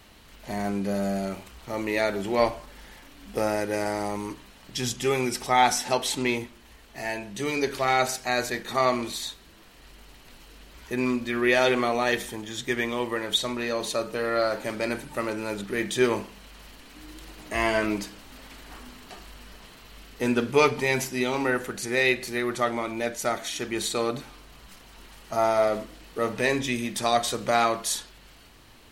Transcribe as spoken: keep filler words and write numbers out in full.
and uh, helped me out as well. But um, just doing this class helps me, and doing the class as it comes in the reality of my life and just giving over. And if somebody else out there uh, can benefit from it, then that's great too. And in the book, Dance of the Omer, for today, today we're talking about Netzach Sheb Yesod. Uh, Rav Benji, he talks about